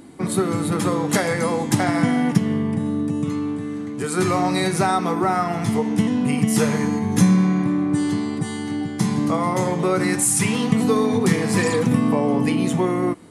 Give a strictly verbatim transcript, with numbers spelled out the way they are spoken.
It's okay, okay. Just as long as I'm around, for Pete's sake. Oh, but it seems though as if all these words